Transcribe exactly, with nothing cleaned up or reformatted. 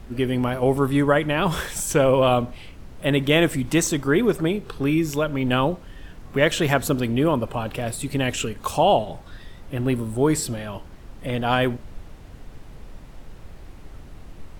I'm giving my overview right now. So, um, and again, if you disagree with me, please let me know. We actually have something new on the podcast. You can actually call and leave a voicemail, and I